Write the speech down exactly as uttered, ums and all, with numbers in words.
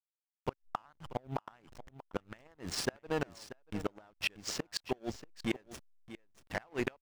home ice. The man is seven and oh. He's allowed just six goals. He has, he has tallied up